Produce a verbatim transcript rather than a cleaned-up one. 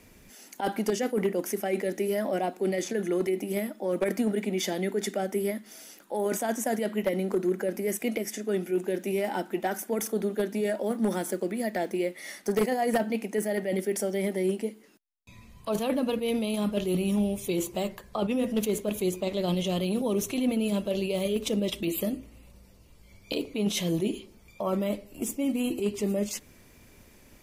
आपकी त्वचा को डिटॉक्सिफाई करती है और आपको नेचुरल ग्लो देती है और बढ़ती उम्र की निशानियों को छिपाती है और साथ ही साथ ही आपकी टैनिंग को दूर करती है, स्किन टेक्सचर को इंप्रूव करती है, आपके डार्क स्पॉट्स को दूर करती है और मुहासे को भी हटाती है। तो देखा गाइस आपने कितने सारे बेनिफिट्स होते हैं दही के। और थर्ड नंबर पे मैं यहाँ पर ले रही हूँ फेस पैक। अभी मैं अपने फेस पर फेस पैक लगाने जा रही हूँ और उसके लिए मैंने यहाँ पर लिया है एक चम्मच बेसन, एक पिंच हल्दी और मैं इसमें भी एक चम्मच